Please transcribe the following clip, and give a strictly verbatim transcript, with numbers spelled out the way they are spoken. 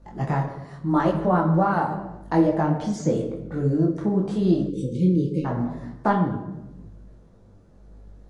นะคะหมายความว่าอัยการพิเศษหรือผู้ที่ให้มีการตั้ง